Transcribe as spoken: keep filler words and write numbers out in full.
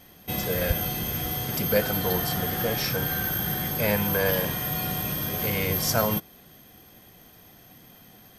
uh, Tibetan Buddhist meditation, and uh, a sound